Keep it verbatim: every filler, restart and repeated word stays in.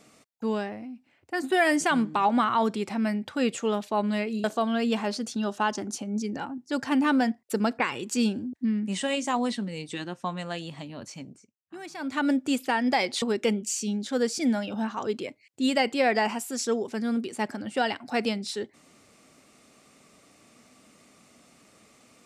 对，但虽然像宝马、奥迪他们退出了 Formula E，Formula E 还是挺有发展前景的，就看他们怎么改进。嗯，你说一下为什么你觉得 Formula E 很有前景？因为像他们第三代车会更轻，车的性能也会好一点。第一代、第二代它四十五分钟的比赛可能需要两块电池。